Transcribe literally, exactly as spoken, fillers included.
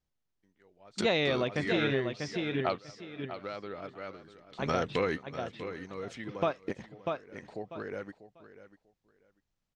Yeah, yeah, yeah, like I see it, like I see it. I'd, I'd rather, I'd rather. I got you. But, I got you. But you know, if you like, but, but incorporate every, incorporate every.